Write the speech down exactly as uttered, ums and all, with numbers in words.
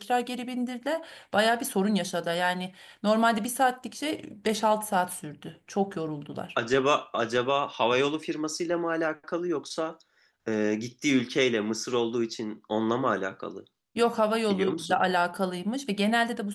tekrar geri bindirdiler. Bayağı bir sorun yaşadı. Yani normalde bir saatlik şey beş altı saat sürdü. Çok yoruldular. Acaba acaba havayolu firmasıyla mı alakalı yoksa e, gittiği ülkeyle Mısır olduğu için onunla mı alakalı? Yok, hava Biliyor yoluyla musun? alakalıymış ve genelde de bu